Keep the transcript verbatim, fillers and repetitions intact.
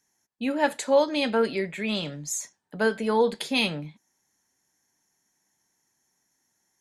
You have told me about your dreams, about the old king.